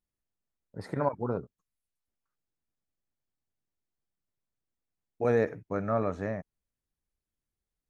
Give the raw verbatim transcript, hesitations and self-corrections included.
Es que no me acuerdo. Puede, pues no lo sé.